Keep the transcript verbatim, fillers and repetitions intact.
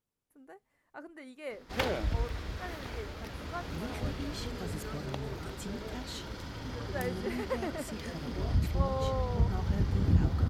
같은데? 아 근데 이게 어 헷갈리는 게 약간 중간중간 뭔지 알지? 어...